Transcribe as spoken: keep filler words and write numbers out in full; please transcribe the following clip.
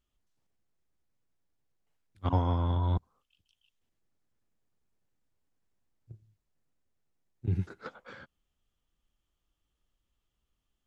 아, 음.